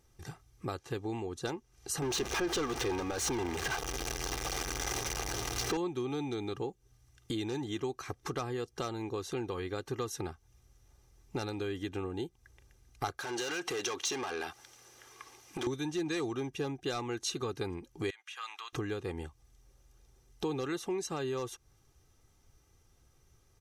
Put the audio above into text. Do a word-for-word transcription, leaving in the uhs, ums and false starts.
마태복음 오 장 삼십팔 절부터 있는 말씀입니다. 또 눈은 눈으로 이는 이로 갚으라 하였다는 것을 너희가 들었으나 나는 너희에게 이르노니 악한 자를 대적지 말라. 누구든지 내 오른편 뺨을 치거든 왼편도 돌려대며 또 너를 송사하여